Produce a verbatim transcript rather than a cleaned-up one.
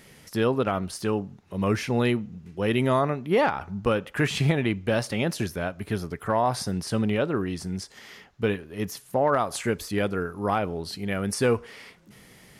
still that I'm still emotionally waiting on? Yeah, but Christianity best answers that because of the cross and so many other reasons, but it, it's far outstrips the other rivals, you know, and so